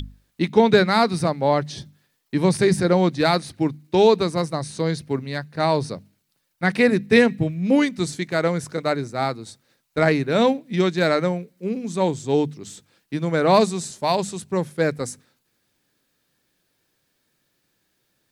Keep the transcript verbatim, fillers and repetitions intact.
e condenados à morte, e vocês serão odiados por todas as nações por minha causa. Naquele tempo, muitos ficarão escandalizados, trairão e odiarão uns aos outros, e numerosos falsos profetas